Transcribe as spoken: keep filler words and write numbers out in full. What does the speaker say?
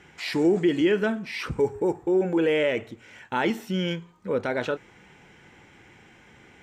Show, beleza? Show, moleque. Aí sim, ó, tá agachado.